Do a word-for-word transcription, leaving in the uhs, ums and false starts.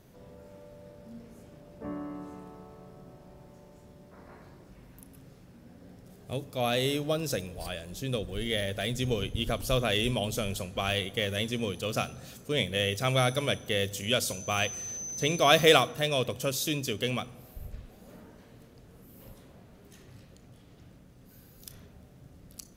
好，各位溫城華人宣道會嘅弟兄姊妹，以及收睇網上崇拜嘅弟兄姊妹，早晨！歡迎你哋參加今日嘅主日崇拜。請各位起立，聽我讀出宣召經文。